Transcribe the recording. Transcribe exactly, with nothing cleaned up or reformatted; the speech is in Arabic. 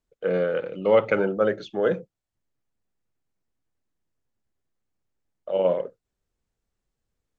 آه، اللي هو كان الملك اسمه ايه؟ اه